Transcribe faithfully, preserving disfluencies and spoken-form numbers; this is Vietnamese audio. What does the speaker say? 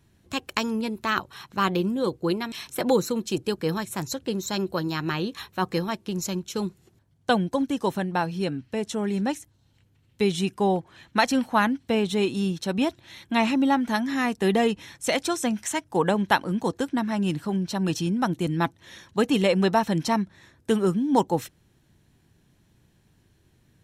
thạch anh nhân tạo và đến nửa cuối năm sẽ bổ sung chỉ tiêu kế hoạch sản xuất kinh doanh của nhà máy vào kế hoạch kinh doanh chung. Tổng Công ty Cổ phần Bảo hiểm Petrolimex Pegico, mã chứng khoán pê giê i cho biết, ngày hai mươi lăm tháng hai tới đây sẽ chốt danh sách cổ đông tạm ứng cổ tức năm hai nghìn không trăm mười chín bằng tiền mặt với tỷ lệ mười ba phần trăm, tương ứng một cổ phiếu.